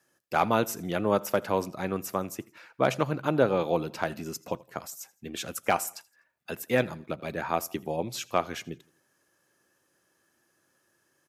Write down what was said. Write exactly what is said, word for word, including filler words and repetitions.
Damals, im Januar zweitausendeinundzwanzig, war ich noch in anderer Rolle Teil dieses Podcasts, nämlich als Gast. Als Ehrenamtler bei der H S G Worms sprach ich mit